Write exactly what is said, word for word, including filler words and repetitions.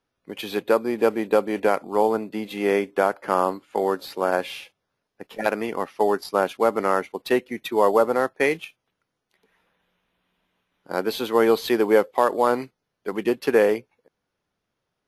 which is at www.rolanddga.com forward slash academy or forward slash webinars, will take you to our webinar page. Uh, this is where you'll see that we have part one that we did today.